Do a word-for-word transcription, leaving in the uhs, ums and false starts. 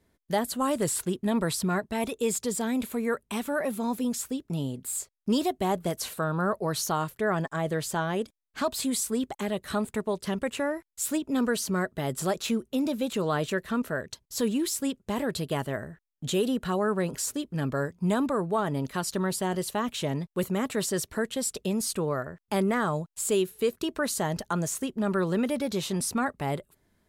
That's why the Sleep Number Smart Bed is designed for your ever-evolving sleep needs. Need a bed that's firmer or softer on either side? Helps you sleep at a comfortable temperature? Sleep Number Smart Beds let you individualize your comfort, so you sleep better together. J D Power ranks Sleep Number number one in customer satisfaction with mattresses purchased in-store. And now, save fifty percent on the Sleep Number Limited Edition Smart Bed.